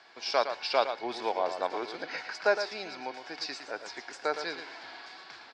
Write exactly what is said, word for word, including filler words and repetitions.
շատ շատ հուզվող ազնվորություն է։ Կստացվի ինձ մոտ, թե չի ստացվի, կստացվի